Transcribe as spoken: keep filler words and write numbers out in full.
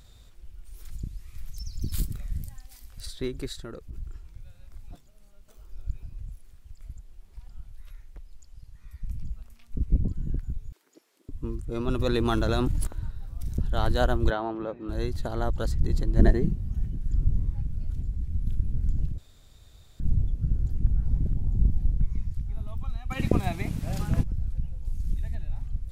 శ్రీకృష్ణుడు వేమనపల్లి మండలం రాజారం గ్రామంలో ఉన్నది. చాలా ప్రసిద్ధి చెందినది.